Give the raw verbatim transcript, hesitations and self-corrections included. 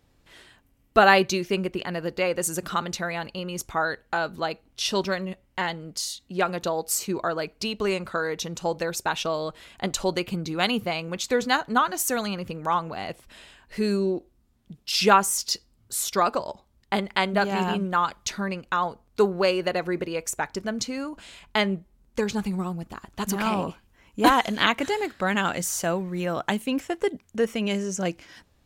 But I do think at the end of the day, this is a commentary on Amy's part of like children and young adults who are like deeply encouraged and told they're special and told they can do anything, which there's not, not necessarily anything wrong with, who just struggle and end up yeah. maybe not turning out the way that everybody expected them to. And there's nothing wrong with that. That's no. okay. Yeah. And academic burnout is so real. I think that the, the thing is, is like,